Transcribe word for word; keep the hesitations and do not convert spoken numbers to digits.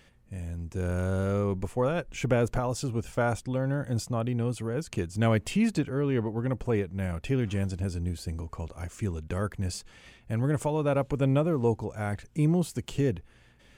And uh, before that, Shabazz Palaces with Fast Learner and Snotty Nose Rez Kids. Now, I teased it earlier, but we're going to play it now. Taylor Jansen has a new single called I Feel a Darkness. And we're going to follow that up with another local act, Amos the Kid.